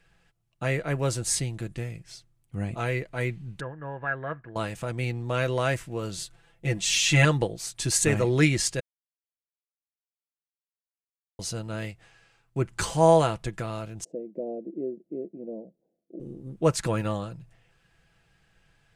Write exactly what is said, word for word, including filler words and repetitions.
I, I wasn't seeing good days. Right. I, I don't know if I loved life. I mean, my life was in shambles, to say right. the least. And I would call out to God and say, God, is, is, you know, what's going on?